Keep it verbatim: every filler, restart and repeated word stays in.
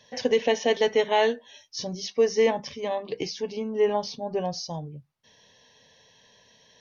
Les fenêtres des façades latérales sont disposées en triangle et soulignent l'élancement de l'ensemble.